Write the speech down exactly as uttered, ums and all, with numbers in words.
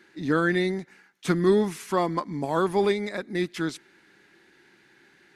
yearning to move from marveling at nature's